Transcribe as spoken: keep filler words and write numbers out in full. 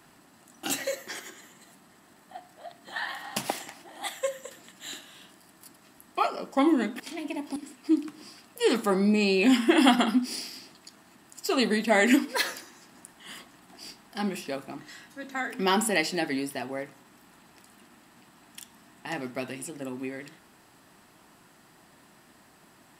Can I get up, please? These are for me. Silly retard. I'm just joking. Retard. Mom said I should never use that word. I have a brother. He's a little weird.